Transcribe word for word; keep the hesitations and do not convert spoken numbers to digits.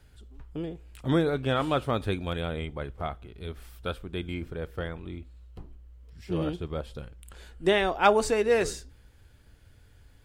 I mean, I mean, again, I'm not trying to take money out of anybody's pocket. If that's what they need for their family, sure, mm-hmm. that's the best thing. Now, I will say this.